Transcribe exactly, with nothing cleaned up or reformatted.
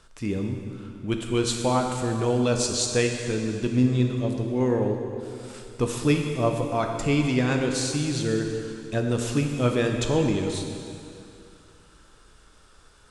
which was fought for no less a stake than the dominion of the world, the fleet of Octavianus Caesar, and the fleet of Antonius,